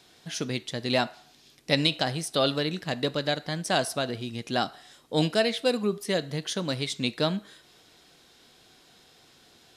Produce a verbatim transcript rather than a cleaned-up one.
शुभेच्छा दिल्या. त्यांनी काही स्टॉलवरील खाद्यपदार्थांचा आस्वादही घेतला. ओंकारेश्वर ग्रुपचे अध्यक्ष महेश निकम,